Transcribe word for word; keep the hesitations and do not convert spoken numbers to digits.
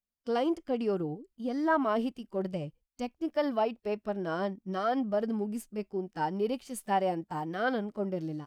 Client ಕಡೆಯೋರು ಎಲ್ಲಾ ಮಾಹಿತಿ ಕೊಡ್ದೇ ಟೆಕ್ನಿಕಲ್ ವೈಟ್ ಪೇಪರ್‌ನ ನಾನ್ ಬರ್ದ್ ಮುಗಿಸ್ಬೇಕೂಂತ ನಿರೀಕ್ಷಿಸ್ತಾರೆ ಅಂತ ನಾನ್ ಅನ್ಕೊಂಡಿರ್ಲಿಲ್ಲ.